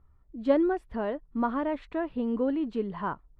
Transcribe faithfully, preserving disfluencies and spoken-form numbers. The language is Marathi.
जन्मस्थळ महाराष्ट्र हिंगोली जिल्हा